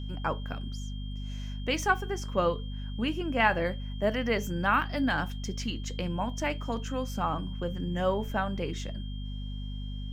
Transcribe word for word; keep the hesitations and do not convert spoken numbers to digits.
outcomes. Based off of this quote, we can gather that it is not enough to teach a multicultural song with no foundation.